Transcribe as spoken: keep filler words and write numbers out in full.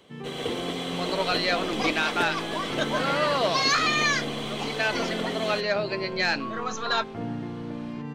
Monro Callejo nung ginata. Oo. Nung ginata si Monro Callejo, ganyan yan. Pero mas malapit.